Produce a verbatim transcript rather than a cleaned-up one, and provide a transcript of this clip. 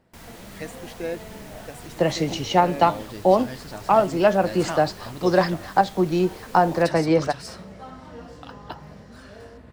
tres-cents seixanta, on els i les artistes podran escollir entre tallers de